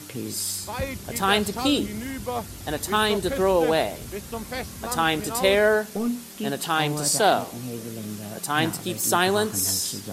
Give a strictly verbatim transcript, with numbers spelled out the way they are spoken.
A time to keep, and a time to throw away. A time to tear, and a time to sow. A time to keep silence,